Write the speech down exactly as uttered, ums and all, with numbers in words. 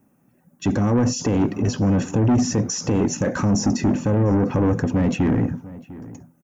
Jigawa State is one of thirty-six states that constitute Federal Republic of Nigeria.